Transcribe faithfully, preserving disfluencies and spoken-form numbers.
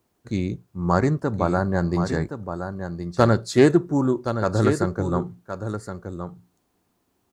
మరింత బలాన్ని అందించాయి బలాన్ని అందించాయి తన చేదు పూలు తన కథల సంకలనం కథల సంకలనం